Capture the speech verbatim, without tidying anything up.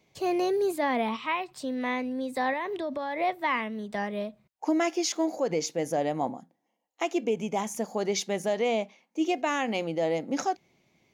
که نمیذاره، هرچی من میذارم دوباره ور میداره. کمکش کن خودش بذاره مامان. اگه بدی دست خودش بذاره دیگه بر نمیداره. میخواد